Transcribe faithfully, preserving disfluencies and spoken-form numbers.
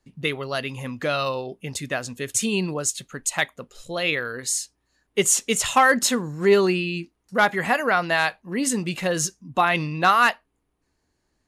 they were letting him go in two thousand fifteen was to protect the players. It's it's hard to really wrap your head around that reason, because by not